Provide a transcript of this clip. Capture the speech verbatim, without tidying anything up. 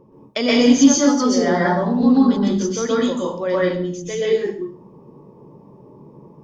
El edificio es considerado un monumento histórico por el Ministerio de Cultura.